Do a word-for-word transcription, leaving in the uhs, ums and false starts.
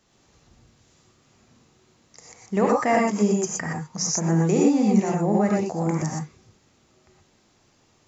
легкая атлетика установление мирового рекорда